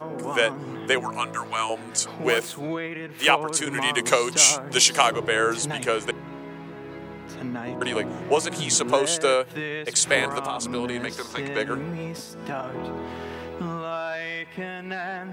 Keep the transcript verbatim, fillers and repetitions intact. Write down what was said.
that they were underwhelmed with the opportunity to coach the Chicago Bears because they like wasn't he supposed to expand the possibility and make them think bigger?